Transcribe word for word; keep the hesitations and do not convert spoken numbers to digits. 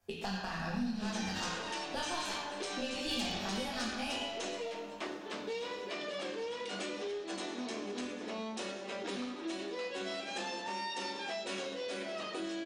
ต่างๆเราไม่มีพลาดนะคะแล้วพอมีวิธีไหนนะคะที่จะทำให้